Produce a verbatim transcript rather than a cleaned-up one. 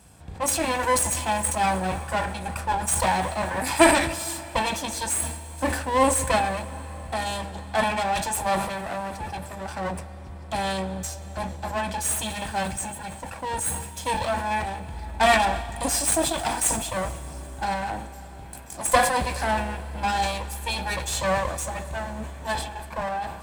Mister Universe is hands down, like, gotta be the coolest dad ever. I think he's just the coolest guy, and I don't know, I just love him. I want to give him a hug, and I, I want to give Steven a hug, because he's, like, the coolest kid ever, and I don't know, it's just such an awesome show. Um, it's definitely become my favorite show, aside from Legend of Korra.